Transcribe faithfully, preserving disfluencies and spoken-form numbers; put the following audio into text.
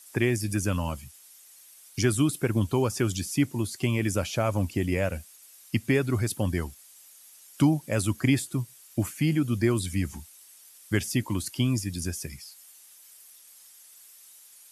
treze, dezenove. Jesus perguntou a seus discípulos quem eles achavam que ele era, e Pedro respondeu: Tu és o Cristo, o Filho do Deus vivo. Versículos quinze e dezesseis.